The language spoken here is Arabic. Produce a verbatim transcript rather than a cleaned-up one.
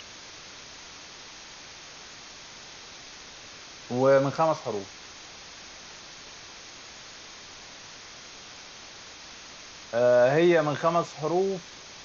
ومن خمس حروف. آه هي من خمس حروف